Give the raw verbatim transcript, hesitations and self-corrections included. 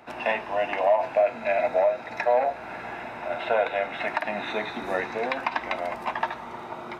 Tape radio off button and a volume control. It says M sixteen sixty right there. Uh,